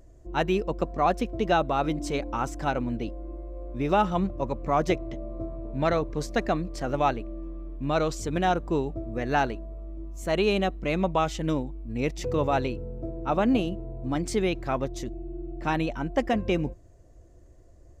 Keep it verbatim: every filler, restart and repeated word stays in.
అది ఒక ప్రాజెక్టుగా భావించే ఆస్కారం ఉంది. వివాహం ఒక ప్రాజెక్ట్. మరో పుస్తకం చదవాలి, మరో సెమినార్కు వెళ్ళాలి, సరి అయిన ప్రేమ భాషను నేర్చుకోవాలి. అవన్నీ మంచివే కావచ్చు, కానీ అంతకంటే ముఖ్యం